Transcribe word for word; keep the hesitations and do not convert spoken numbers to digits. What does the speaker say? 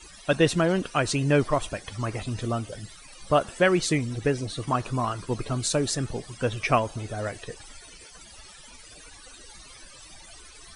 At this moment I see no prospect of my getting to London, but very soon the business of my command will become so simple that a child may direct it.